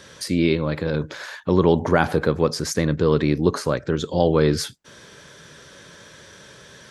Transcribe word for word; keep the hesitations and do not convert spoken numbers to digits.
see like a, a little graphic of what sustainability looks like, there's always